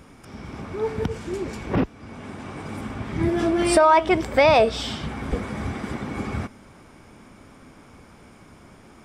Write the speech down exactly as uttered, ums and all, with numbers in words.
So I can fish.